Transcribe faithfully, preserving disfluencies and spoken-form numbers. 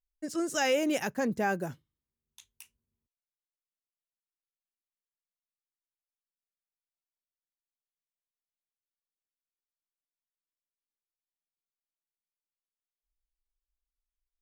Tsuntsaye ne a kan taga.